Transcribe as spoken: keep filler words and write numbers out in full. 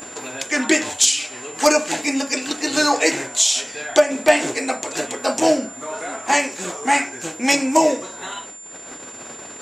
Fucking bitch. What a fucking looking looking little itch. Bang bang in the the boom. Hang, mang, ming, moo.